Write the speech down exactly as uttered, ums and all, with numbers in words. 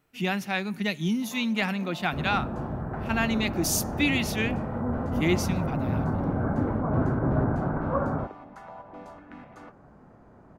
귀한 사역은 그냥 인수인계하는 것이 아니라 하나님의 그 스피릿을 계승받아야 합니다.